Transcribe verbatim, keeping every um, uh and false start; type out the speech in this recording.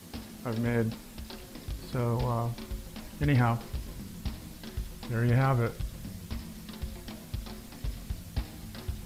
I've made. So uh, anyhow, there you have it.